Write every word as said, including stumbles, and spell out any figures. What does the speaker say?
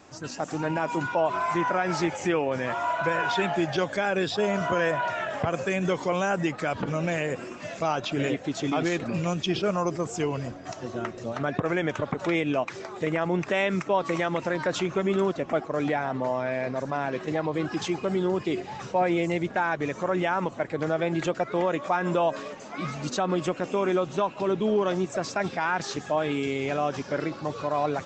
È stato un annato un po' di transizione. Beh, senti, giocare sempre partendo con l'handicap non è facile, Ave- non ci sono rotazioni. Esatto, ma il problema è proprio quello, teniamo un tempo, teniamo trentacinque minuti e poi crolliamo, è normale, teniamo venticinque minuti, poi è inevitabile, crolliamo perché non avendo i giocatori, quando diciamo i giocatori lo zoccolo duro inizia a stancarsi, poi è logico, il ritmo crolla.